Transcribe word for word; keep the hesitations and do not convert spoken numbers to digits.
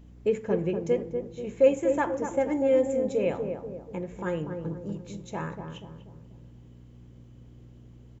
If convicted, she faces up to seven years in jail and a fine on each charge.